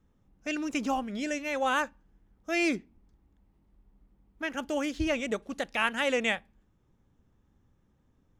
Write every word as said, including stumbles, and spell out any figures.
เฮ้ยแล้วมึงจะยอมอย่างนี้เลยไงวะเฮ้ยแม่งทำตัวเฮี้ยๆอย่างเงี้ยเดี๋ยวกูจัดการให้เลยเนี่ย